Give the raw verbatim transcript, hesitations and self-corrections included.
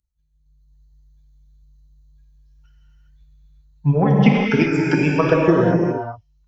мультик тридцать три богатыря.